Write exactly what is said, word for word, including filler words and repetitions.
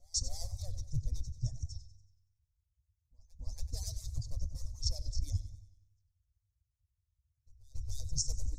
سارية بالتكاليف الثابتة، وعند هذه النقطة تكون المنشأة بالفيها، فاستمر